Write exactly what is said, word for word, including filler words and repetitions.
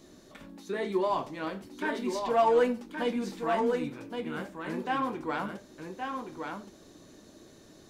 So there you are, you know. So Catch you be strolling, are, you know? maybe with friends even. Maybe you know? with friends. And then down on the ground, and then down on the ground.